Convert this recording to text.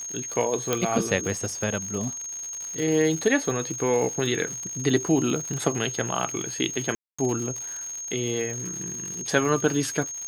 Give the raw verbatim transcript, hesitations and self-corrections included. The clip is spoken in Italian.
il coso. E cos'è l... questa sfera blu? E in teoria sono tipo, come dire, delle pool, non so come chiamarle, sì, le chiamano pool. E servono per riscattare